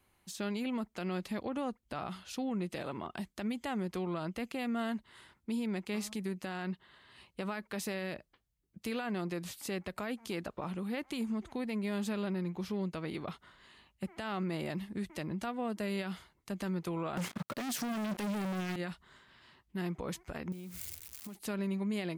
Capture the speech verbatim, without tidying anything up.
Se on ilmoittanut, että he odottaa suunnitelmaa, että mitä me tullaan tekemään, mihin me keskitytään. Ja vaikka se tilanne on tietysti se, että kaikki ei tapahdu heti, mutta kuitenkin on sellainen niin kuin suuntaviiva, että tämä on meidän yhteinen tavoite ja tätä me tullaan ensi vuonna tekemään ja näin poispäin. Niin, mutta se oli niin kuin mielenkiintoista.